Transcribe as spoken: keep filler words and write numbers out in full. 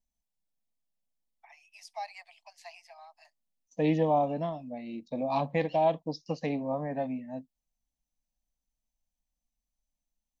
भाई इस बार ये बिल्कुल सही जवाब है। सही जवाब है ना भाई, चलो आखिरकार कुछ तो सही हुआ मेरा भी यार।